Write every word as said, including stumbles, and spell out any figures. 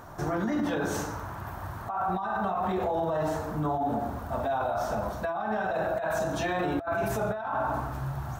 religious, but might not be always normal about ourselves. Now I know that that's a journey, but it's about